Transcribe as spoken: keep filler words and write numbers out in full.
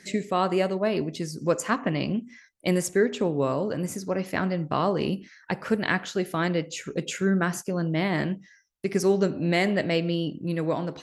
too far the other way, which is what's happening in the spiritual world. And this is what I found in Bali. I couldn't actually find a, tr- a true masculine man, because all the men that made me, you know, were on the